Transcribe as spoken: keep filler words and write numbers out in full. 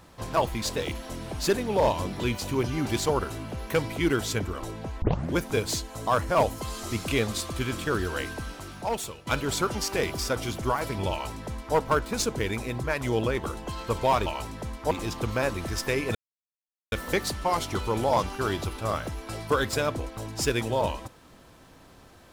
Healthy state. Sitting long leads to a new disorder, computer syndrome. With this, our health begins to deteriorate. Also, under certain states such as driving long or participating in manual labor, the body is demanding to stay in a fixed posture for long periods of time. For example, sitting long.